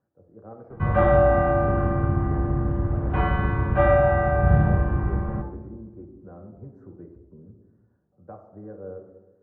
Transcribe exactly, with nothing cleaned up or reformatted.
Das iranische Regimegegnern hinzurichten, das wäre